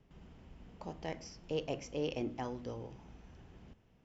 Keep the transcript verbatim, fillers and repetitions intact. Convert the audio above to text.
Kotex A X A and Aldo